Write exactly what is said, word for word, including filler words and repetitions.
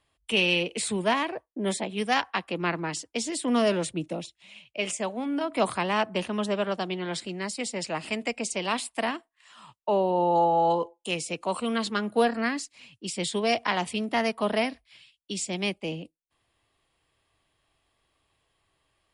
que sudar nos ayuda a quemar más. Ese es uno de los mitos. El segundo, que ojalá dejemos de verlo también en los gimnasios, es la gente que se lastra o que se coge unas mancuernas y se sube a la cinta de correr y se mete